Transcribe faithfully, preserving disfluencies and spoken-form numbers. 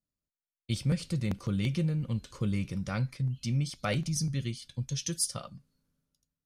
Ich möchte den Kolleginnen und Kollegen danken, die mich bei diesem Bericht unterstützt haben.